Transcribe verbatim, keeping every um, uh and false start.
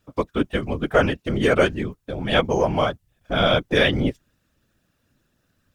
по сути, в музыкальной семье родился. У меня была мать, э, пианист.